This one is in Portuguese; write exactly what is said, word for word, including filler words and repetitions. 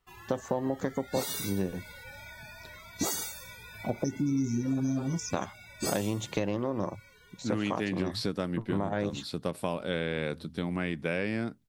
dessa forma, o que é que eu posso dizer? A tecnologia vai avançar, a gente querendo ou não. Isso não é fato, entendi, né? O que você tá me perguntando. Mas... Você tá falando, é, tu tem uma ideia